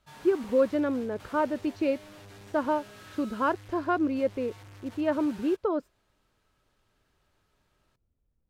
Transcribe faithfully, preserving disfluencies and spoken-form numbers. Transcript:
भोजनं न खादति चेत् सः क्षुधार्तः म्रियते इति अहं भीतोऽस्मि।